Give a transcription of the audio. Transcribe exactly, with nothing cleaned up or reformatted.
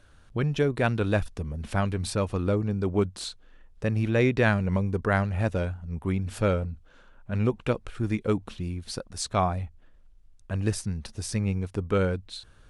When Joe Gander left them and found himself alone in the woods, then he lay down among the brown heather and green fern, and looked up through the oak leaves at the sky, and listened to the singing of the birds,